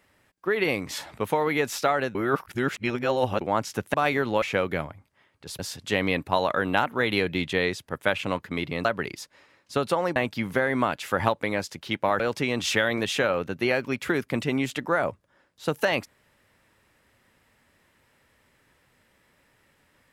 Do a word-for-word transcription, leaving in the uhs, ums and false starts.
Greetings. Before we get started, we're wants to thank your show going. Dismiss Jamie and Paula are not radio D Js, professional comedian celebrities. So it's only thank you very much for helping us to keep our loyalty and sharing the show that The Ugly Truth continues to grow. So thanks.